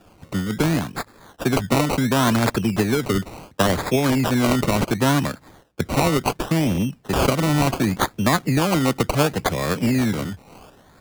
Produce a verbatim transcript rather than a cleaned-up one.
in the dam. So this bouncing bomb has to be delivered by a four-engineer Foster bomber. The pilot's plane is seven and a half feet, not knowing what the targets are, either.